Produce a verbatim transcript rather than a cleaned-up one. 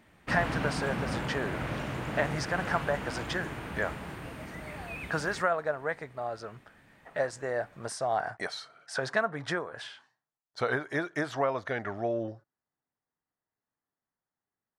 came to this earth as a Jew, and he's going to come back as a Jew. Yeah. Because Israel are going to recognize him as their Messiah. Yes. So he's going to be Jewish. So Israel is going to rule